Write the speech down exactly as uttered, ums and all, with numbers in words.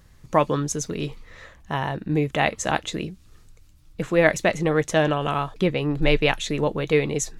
problems as we uh, moved out. So actually, if we're expecting a return on our giving, maybe actually what we're doing is